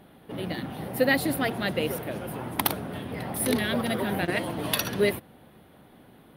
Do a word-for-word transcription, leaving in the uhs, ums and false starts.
Done. So that's just like my base coat. So now I'm going to come back with